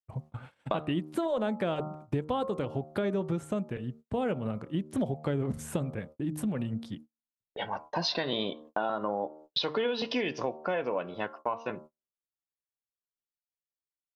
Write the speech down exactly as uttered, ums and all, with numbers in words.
だっていつもなんかデパートとか北海道物産展いっぱいあるもん。なんかいつも北海道物産展いつも人気。いや、まあ確かに、あの、食料自給率北海道はにひゃくパーセント